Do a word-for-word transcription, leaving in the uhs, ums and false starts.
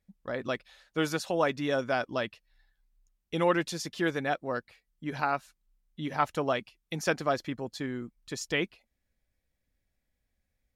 right? Like there's this whole idea that like in order to secure the network, you have you have to like incentivize people to to stake.